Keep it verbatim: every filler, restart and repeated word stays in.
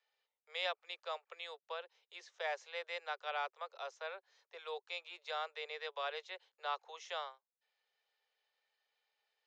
में अपनी कंपनी उप्पर इस फैसले दे नकारात्मक असर ते लोकें गी जान देने दे बारे च नाखुश आं।